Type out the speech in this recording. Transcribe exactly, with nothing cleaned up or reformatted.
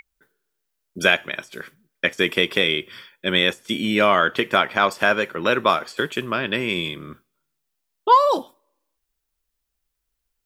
Zachmaster, X A K K M A S T E R, TikTok, House Havoc, or Letterboxd. Search in my name. Oh!